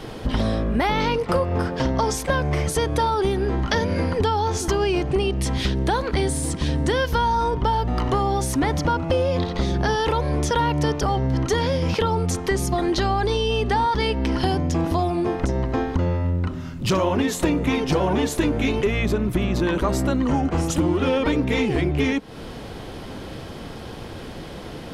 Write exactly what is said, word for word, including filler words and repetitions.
Mijn koek of snak zit al in een doos. Doe je het niet, dan is de vuilbak boos. Met papier rond raakt het op de grond. Het is van Johnny dat ik het vond. Johnny Stinky, Johnny Stinky is een vieze gast en hoe stoere Winky Hinky.